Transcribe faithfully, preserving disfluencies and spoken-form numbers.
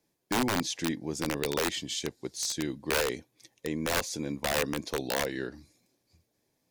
Ewan Street was in a relationship with Sue Gray, a Nelson environmental lawyer.